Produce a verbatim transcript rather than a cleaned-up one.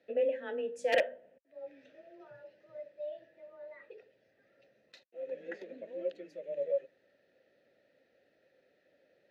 MLA హామీ ఇచ్చారు.